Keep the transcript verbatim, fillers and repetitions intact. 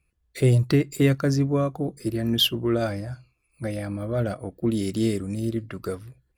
Ente eyakazibwako erya nnusu bulaaya nga y'amabala okuli eryeru n'eriddugavu.